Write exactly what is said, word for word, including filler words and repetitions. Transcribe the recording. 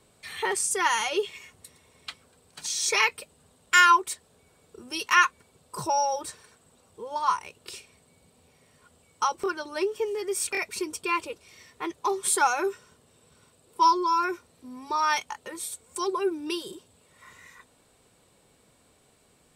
say, check out the app called Like. I'll put a link in the description to get it, and also follow my follow me